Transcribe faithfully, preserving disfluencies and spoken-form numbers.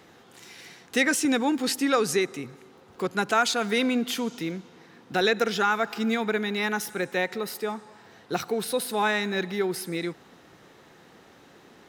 Tega si ne bom pustila vzeti. Kot Nataša vem in čutim, da le država, ki ni obremenjena s preteklostjo, lahko vso svojo energijo usmeri.